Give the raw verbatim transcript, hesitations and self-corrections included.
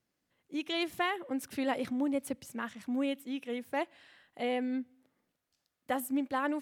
eingreifen und das Gefühl habe, ich muss jetzt etwas machen, ich muss jetzt eingreifen, ähm, dass mein Plan